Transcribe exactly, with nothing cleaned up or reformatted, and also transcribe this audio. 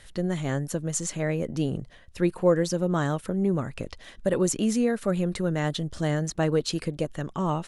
in the hands of Missus Harriet Dean, three-quarters of a mile from Newmarket, but it was easier for him to imagine plans by which he could get them off